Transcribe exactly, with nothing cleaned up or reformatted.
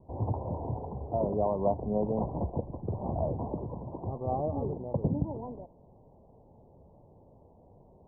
Oh, y'all are left me right there? Alright. No, bro, I, I would never. I never wonder.